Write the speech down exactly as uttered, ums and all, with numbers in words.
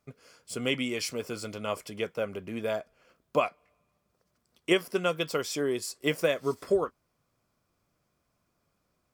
So maybe Ish Smith isn't enough to get them to do that. But if the Nuggets are serious, if that report